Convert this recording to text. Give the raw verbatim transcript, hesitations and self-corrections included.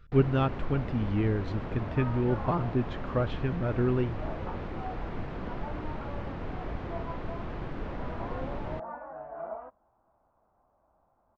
Would not twenty years of continual bondage crush him utterly?